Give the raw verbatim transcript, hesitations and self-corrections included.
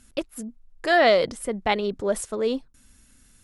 "It's good," said Benny blissfully.